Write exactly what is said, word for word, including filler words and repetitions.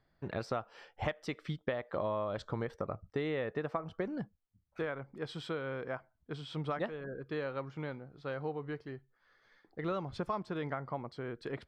altså haptic feedback og at komme efter dig. Det, det er da faktisk spændende. Det er det. Jeg synes, øh, ja, jeg synes som sagt, ja. det, det er revolutionerende. Så jeg håber virkelig, jeg glæder mig. Se frem til det engang kommer til, til Xbox.